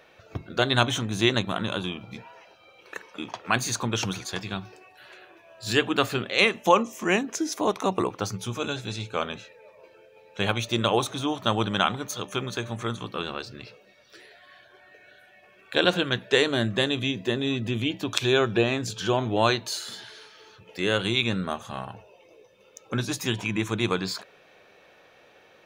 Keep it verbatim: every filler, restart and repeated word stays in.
Dann, den habe ich schon gesehen, also die, manches kommt ja schon ein bisschen zeitiger. Sehr guter Film. Ey, von Francis Ford Coppola. Ob das ein Zufall ist, weiß ich gar nicht. Vielleicht habe ich den da ausgesucht, dann wurde mir ein anderer Film gezeigt von Francis Ford, aber ich weiß ich nicht. Geiler Film mit Damon, Danny, Danny DeVito, Claire Danes, John White, der Regenmacher. Und es ist die richtige D V D, weil das